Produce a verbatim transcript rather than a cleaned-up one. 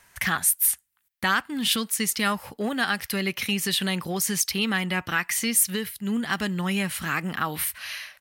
Podcasts. Datenschutz ist ja auch ohne aktuelle Krise schon ein großes Thema in der Praxis, wirft nun aber neue Fragen auf.